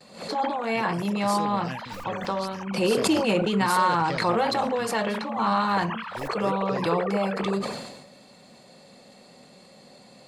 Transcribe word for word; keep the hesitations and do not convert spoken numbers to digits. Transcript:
선호해? 아니면 어떤 데이팅 앱이나 결혼정보회사를 통한 그런 연애 그리고